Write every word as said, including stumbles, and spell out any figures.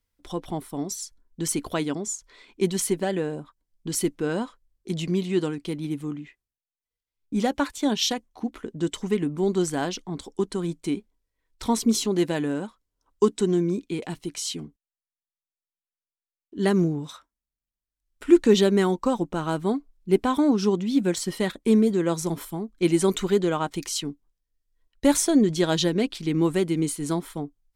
propre enfance, de ses croyances et de ses valeurs, de ses peurs et du milieu dans lequel il évolue. Il appartient à chaque couple de trouver le bon dosage entre autorité, transmission des valeurs, autonomie et affection. L'amour. Plus que jamais encore auparavant, les parents aujourd'hui veulent se faire aimer de leurs enfants et les entourer de leur affection. Personne ne dira jamais qu'il est mauvais d'aimer ses enfants,